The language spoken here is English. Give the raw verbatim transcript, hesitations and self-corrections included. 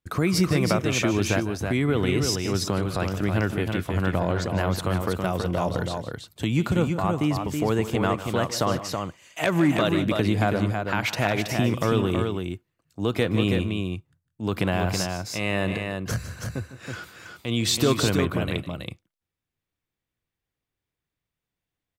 The crazy, the crazy thing about the shoe was that pre-release, it was going for like three hundred fifty dollars, four hundred dollars, and now it's going for one thousand dollars. So you could have bought these before they came out, flex on everybody because you had them hashtag team early. Look at me, looking ass, and and and you still could have made money.